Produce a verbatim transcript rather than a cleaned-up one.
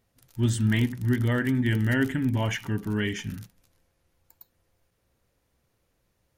was made regarding the American Bosch Corporation.